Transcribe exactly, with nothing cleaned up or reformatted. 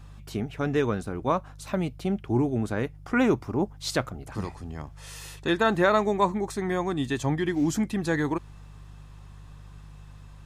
팀 현대건설과 삼 위 팀 도로공사의 플레이오프로 시작합니다. 그렇군요. 자, 일단 대한항공과 흥국생명은 이제 정규리그 우승팀 자격으로